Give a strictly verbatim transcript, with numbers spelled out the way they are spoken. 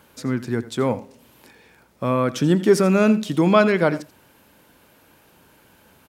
말씀을 드렸죠. 어, 주님께서는 기도만을 가르치